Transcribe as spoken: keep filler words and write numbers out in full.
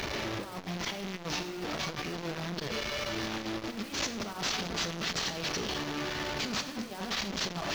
while maintaining a view of the view around it. The reason glass fencing for safety. Consider the other fencing options.